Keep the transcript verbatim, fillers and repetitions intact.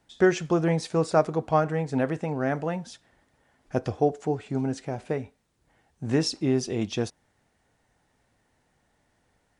Spiritual Blitherings, Philosophical Ponderings, and Everything Ramblings at the Hopeful Humanist Cafe. This is a just